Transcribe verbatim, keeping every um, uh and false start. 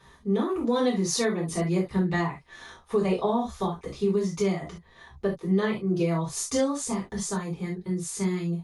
Not one of his servants had yet come back, for they all thought that he was dead. But the nightingale still sat beside him and sang.